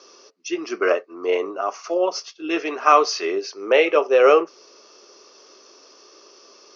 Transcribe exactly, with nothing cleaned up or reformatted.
Gingerbread men are forced to live in houses made of their own